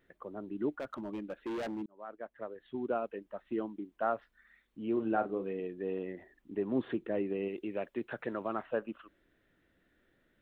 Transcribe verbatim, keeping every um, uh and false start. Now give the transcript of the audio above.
con Andy Lucas, como bien decía, Nino Vargas, Travesura, Tentación, Vintage y un largo de, de, de música y de, y de artistas que nos van a hacer disfrutar